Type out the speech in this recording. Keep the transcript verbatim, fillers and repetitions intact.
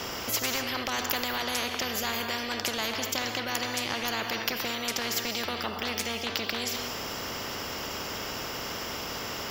इस वीडियो में हम बात करने वाले हैं एक्टर जाहिद अहमद के लाइफ स्टाइल के बारे में। अगर आप इनके फैन हैं तो इस वीडियो को कंप्लीट देखें, क्योंकि इस